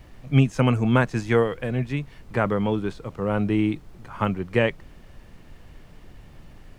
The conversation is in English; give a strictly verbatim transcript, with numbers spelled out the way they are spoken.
meet someone who matches your energy, Gabor modus operandi, one hundred Geck.